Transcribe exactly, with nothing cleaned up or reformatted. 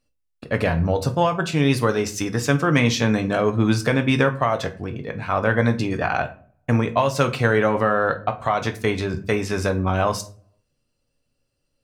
again, multiple opportunities where they see this information, they know who's going to be their project lead and how they're going to do that. And we also carried over a project phases, phases and milestones